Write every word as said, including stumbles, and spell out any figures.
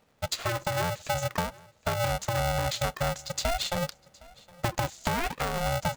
which has no physical or mental or emotional constitution. But the third element